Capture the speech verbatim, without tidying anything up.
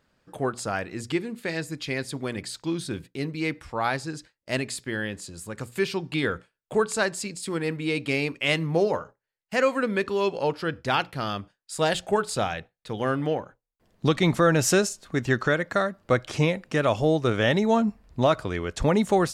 Courtside is giving fans the chance to win exclusive N B A prizes and experiences like official gear, courtside seats to an N B A game, and more. Head over to michelob ultra dot com slash courtside to learn more. Looking for an assist with your credit card but can't get a hold of anyone? Luckily, with twenty-four